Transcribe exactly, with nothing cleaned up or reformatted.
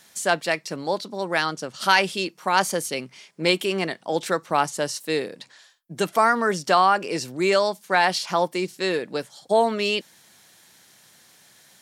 subject to multiple rounds of high heat processing, making it an ultra-processed food. The farmer's dog is real, fresh, healthy food with whole meat.